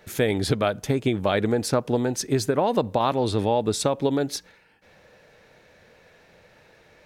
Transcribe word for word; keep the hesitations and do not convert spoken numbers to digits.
things about taking vitamin supplements is that all the bottles of all the supplements,